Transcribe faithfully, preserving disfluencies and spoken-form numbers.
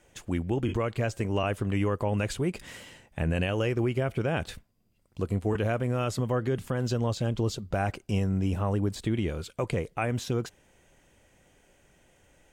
We will be broadcasting live from New York all next week, and then L A the week after that. Looking forward to having uh, some of our good friends in Los Angeles back in the Hollywood studios. Okay, I am so excited.